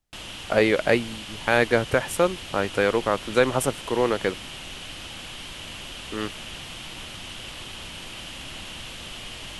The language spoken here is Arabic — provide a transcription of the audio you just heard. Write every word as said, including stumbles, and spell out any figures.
ايوه، اي حاجة تحصل هيطيروك على طول زي ما حصل في كورونا كده. مم.